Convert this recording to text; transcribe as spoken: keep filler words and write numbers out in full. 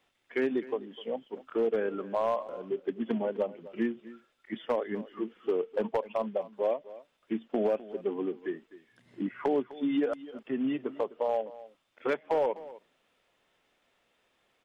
créer les conditions pour que réellement les petites et moyennes entreprises, qui sont une source importante d'emploi, puissent pouvoir se développer. Il faut aussi soutenir de façon très forte